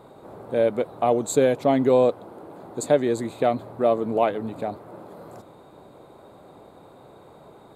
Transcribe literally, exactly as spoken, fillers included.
uh, but I would say try and go as heavy as you can rather than lighter than you can.